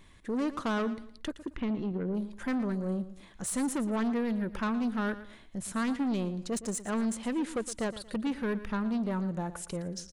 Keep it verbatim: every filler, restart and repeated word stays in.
Julia Cloud took the pen eagerly, tremblingly, a sense of wonder in her pounding heart, and signed her name just as Ellen's heavy footsteps could be heard pounding down the back stairs.